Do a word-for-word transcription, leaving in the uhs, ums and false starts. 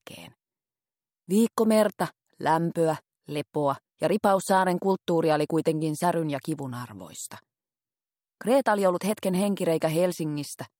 kaikkeen. Viikkomerta, lämpöä, lepoa ja Ripaussaaren kulttuuria oli kuitenkin säryn ja kivun arvoista. Greta oli ollut hetken henkireikä Helsingistä,